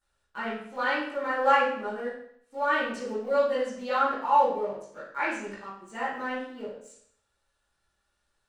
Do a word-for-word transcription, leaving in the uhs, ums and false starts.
"I am flying for my life, mother, flying to the world that is beyond all worlds, for Eisenkopf is at my heels."